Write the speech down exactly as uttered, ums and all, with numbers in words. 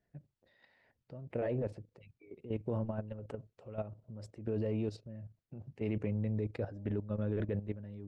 तो हम ट्राई कर सकते हैं कि एक वो हमारे मतलब थोड़ा मस्ती भी हो जाएगी उसमें। तेरी पेंटिंग देख के हंस भी लूंगा मैं अगर गंदी बनाई